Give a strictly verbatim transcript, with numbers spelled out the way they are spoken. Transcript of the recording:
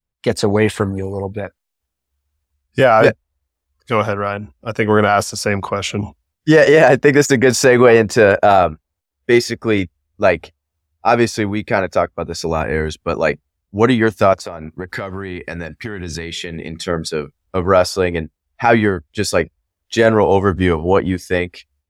gets away from you a little bit. Yeah. yeah. I, go ahead, Ryan. I think we're going to ask the same question. Yeah. Yeah. I think this is a good segue into, um, basically like, obviously we kind of talk about this a lot, Ayers, but like, what are your thoughts on recovery and then periodization in terms of, of wrestling, and how your just like general overview of what you think